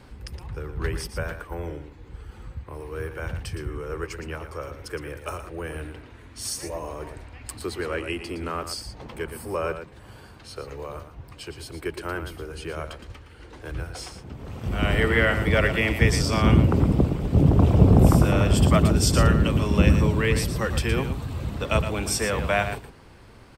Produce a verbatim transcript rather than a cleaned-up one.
the race back home, all the way back to uh, Richmond Yacht Club. It's gonna be an upwind slog. It's supposed to be like eighteen knots, good flood. So uh, should be some good times for this yacht and us. All right, here we are. We got our game faces on. It's uh, just about to the start of Vallejo race part two, the upwind sail back.